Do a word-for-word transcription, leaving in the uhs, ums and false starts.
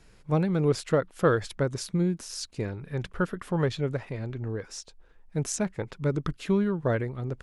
Von Neumann was struck first by the smooth skin and perfect formation of the hand and wrist, and second by the peculiar writing on the